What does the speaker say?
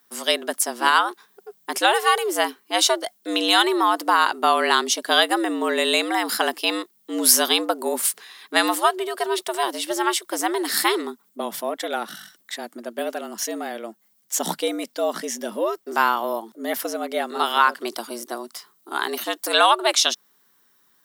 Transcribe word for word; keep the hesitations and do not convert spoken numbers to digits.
וריד בצוואר, את לא לבד עם זה. יש עוד מיליון אמהות בעולם שכרגע ממוללים להם חלקים מוזרים בגוף, והן עוברות בדיוק את מה שאת עוברת. יש בזה משהו כזה מנחם. בהופעות שלך, כשאת מדברת על הנושאים האלו, צוחקים מתוך הזדהות? ברור. מאיפה זה מגיע? רק מתוך הזדהות. אני חושבת, לא רק בהקשר